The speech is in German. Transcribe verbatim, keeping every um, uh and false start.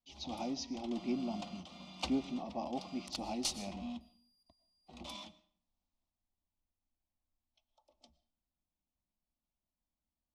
Nicht so heiß wie Halogenlampen, dürfen aber auch nicht so heiß werden.